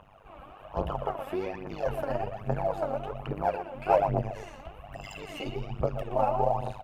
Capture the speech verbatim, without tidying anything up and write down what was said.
Otro perfil en día, Fred. Tenemos a nuestro primer Reyes. Y sí, continuamos.